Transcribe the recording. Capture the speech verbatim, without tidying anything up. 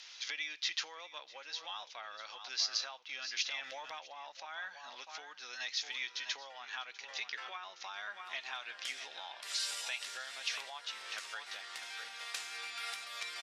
video tutorial about what is wildfire. I hope this has helped you understand more about wildfire, and look forward to the next video tutorial on how to configure wildfire and how to view the logs. Thank you very much for watching. Have a great day.